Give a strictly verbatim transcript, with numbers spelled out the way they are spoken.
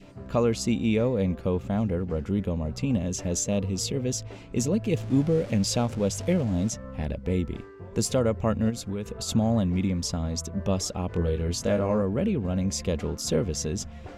Color C E O and co-founder Rodrigo Martinez has said his service is like if Uber and Southwest Airlines had a baby. The startup partners with small and medium-sized bus operators that are already running scheduled services